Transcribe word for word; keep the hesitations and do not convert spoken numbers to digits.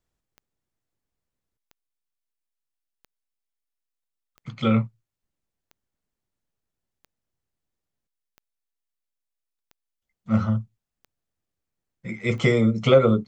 Claro. Ajá. Es que, claro,